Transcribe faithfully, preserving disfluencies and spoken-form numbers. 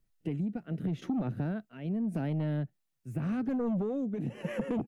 der liebe André Schumacher einen seiner sagenumwogenen